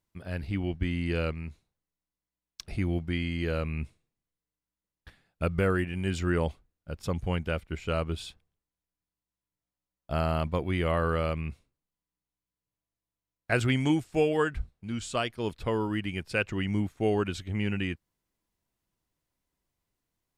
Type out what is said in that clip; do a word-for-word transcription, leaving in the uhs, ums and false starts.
and he will be um, he will be um, uh, buried in Israel at some point after Shabbos. Uh, but we are, um, as we move forward, new cycle of Torah reading, et cetera, we move forward as a community.